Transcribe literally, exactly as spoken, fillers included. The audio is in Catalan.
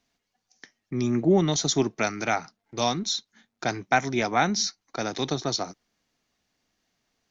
Ningú no se sorprendrà, doncs, que en parli abans que de totes les altres.